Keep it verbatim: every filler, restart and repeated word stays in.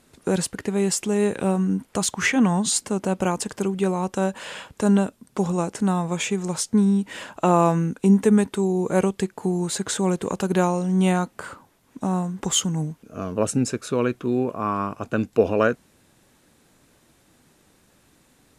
respektive jestli um, ta zkušenost té práce, kterou děláte, ten pohled na vaši vlastní um, intimitu, erotiku, sexualitu a tak dál nějak um, posunul. Vlastní sexualitu a, a ten pohled